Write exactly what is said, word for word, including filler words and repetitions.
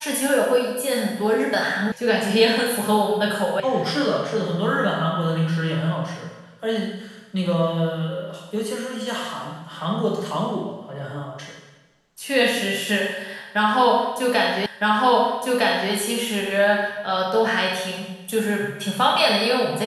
是其实也会见很多日本韩，就感觉也很符合我们的口味。哦，是的，是的，很多日本韩国的零食也很好吃，而且那个尤其是一些韩韩国的糖果好像很好吃。确实是，然后就感觉，然后就感觉其实呃都还挺就是挺方便的，因为我们在。